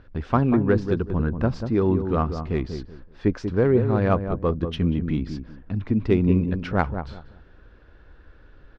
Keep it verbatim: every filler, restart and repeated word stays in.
They finally rested upon a dusty old glass case, fixed very high up above the chimney-piece, and containing a trout.